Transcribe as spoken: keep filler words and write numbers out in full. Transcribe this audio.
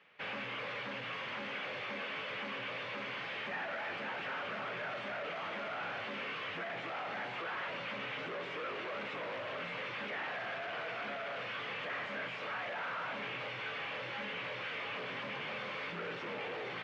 That's the Slayer.